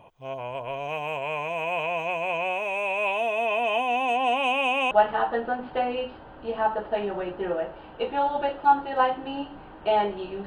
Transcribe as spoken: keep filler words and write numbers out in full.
What happens on stage, you have to play your way through it. If you're a little bit clumsy like me and you